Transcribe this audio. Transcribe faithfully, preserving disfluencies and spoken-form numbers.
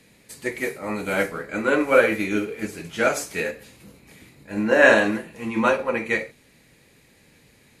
stick it on the diaper. And then what I do is adjust it, and then, and you might want to get